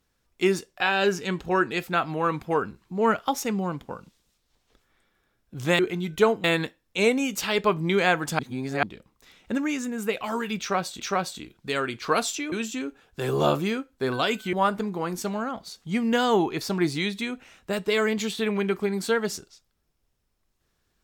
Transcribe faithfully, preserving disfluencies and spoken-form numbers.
is as important, if not more important. More, I'll say more important. Then, and you don't win any type of new advertising you can do. And the reason is they already trust you. Trust you. They already trust you, use you, they love you, they like you, want them going somewhere else. You know if somebody's used you that they are interested in window cleaning services.